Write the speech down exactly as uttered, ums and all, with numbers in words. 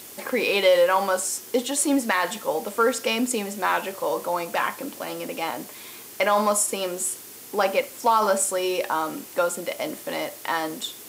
created, it almost, it just seems magical. The first game seems magical, going back and playing it again. It almost seems like it flawlessly um, goes into infinite, and